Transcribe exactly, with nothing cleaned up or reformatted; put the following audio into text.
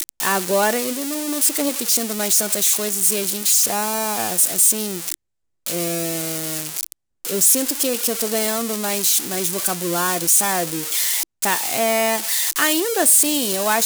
Agora ele não, não fica repetindo mais tantas coisas e a gente tá, assim, é, eu sinto que, que eu tô ganhando mais, mais vocabulário, sabe? Tá, é, ainda assim, eu acho